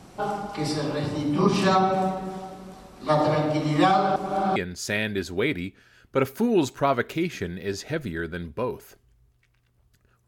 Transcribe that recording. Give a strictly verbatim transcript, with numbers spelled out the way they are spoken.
Que se restituya la tranquilidad. And sand is weighty, but a fool's provocation is heavier than both.